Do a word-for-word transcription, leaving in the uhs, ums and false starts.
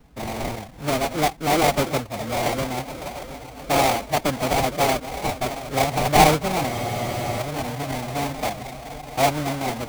แล้วเราเป็นคนของเราด้วยนะก็ถ้าเป็นไปได้ก็ลองหาเราสักหน่อยให้มันให้มันแห้งก่อนเพราะไม่งั้นงานมัน